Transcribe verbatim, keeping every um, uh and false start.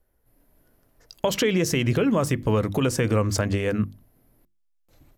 ஆஸ்திரேலிய செய்திகள் வாசிப்பவர் குலசேகரம் சஞ்சயன்.